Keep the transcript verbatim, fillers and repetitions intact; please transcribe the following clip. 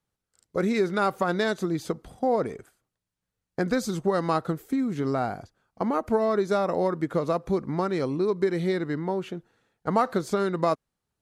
but he is not financially supportive. And this is where my confusion lies. Are my priorities out of order because I put money a little bit ahead of emotion? Am I concerned about